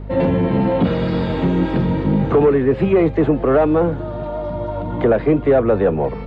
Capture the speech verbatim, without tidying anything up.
Como les decía, este es un programa que la gente habla de amor.